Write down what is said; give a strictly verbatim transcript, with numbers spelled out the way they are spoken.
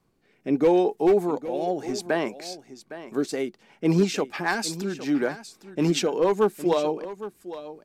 and go over all his banks. Verse eight, and he shall pass through Judah, and he shall overflow